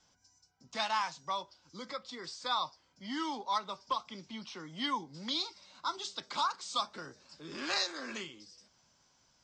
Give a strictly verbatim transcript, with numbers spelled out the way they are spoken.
Dead ass, bro. Look up to yourself. You are the fucking future. You. Me? I'm just a cocksucker. Literally.